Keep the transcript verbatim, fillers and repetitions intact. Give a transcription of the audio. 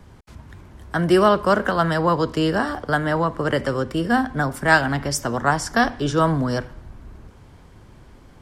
Em diu el cor que la meua botiga, la meua pobreta botiga, naufraga en aquesta borrasca i jo em muir.